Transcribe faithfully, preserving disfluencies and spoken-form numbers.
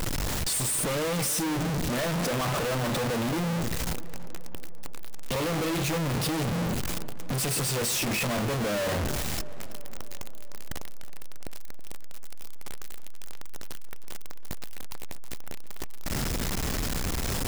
suspense, né? Tem uma trama toda ali. Eu lembrei de um aqui, não sei se você já assistiu, chama The Bear.